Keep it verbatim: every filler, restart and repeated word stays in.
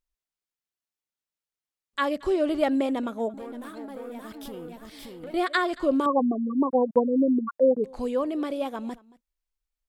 Agikuyu riria mena magongona marĩaga kĩ? Rĩrĩa Agikuyu magomana magongona-inĩ ma Ũgĩkũyũ nĩ marĩaga